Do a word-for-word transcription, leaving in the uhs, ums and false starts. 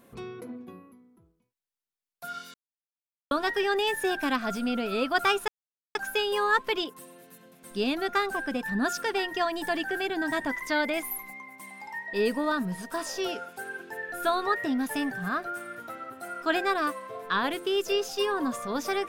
小学よねん生から始める英語対策専用アプリ。ゲーム感覚で楽しく勉強に取り組めるのが特徴です。英語は難しい、そう思っていませんか？これなら アールピージー 仕様のソーシャル